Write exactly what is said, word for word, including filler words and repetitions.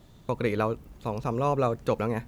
ปกติเราสองสามรอบเราจบแล้วไง